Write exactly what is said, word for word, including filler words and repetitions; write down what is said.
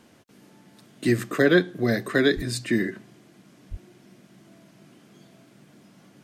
Give credit where credit is due.